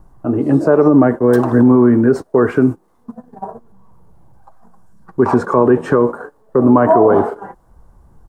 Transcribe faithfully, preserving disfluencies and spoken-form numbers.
on the inside of the microwave, removing this portion, which is called a choke, from the microwave.